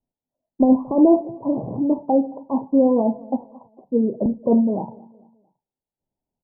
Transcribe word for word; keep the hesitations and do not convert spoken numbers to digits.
Mae hanes perchnogaeth a rheolaeth y ffatri yn gymhleth.